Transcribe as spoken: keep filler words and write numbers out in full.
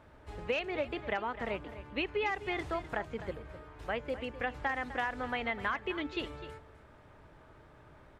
Vemireddy Prabhakar Reddy VPR పేరుతో ప్రసిద్ధులు. YCP ప్రస్థానం ప్రారంభమైన నాటి నుంచి